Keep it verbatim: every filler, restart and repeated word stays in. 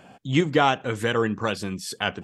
you've got a veteran presence at the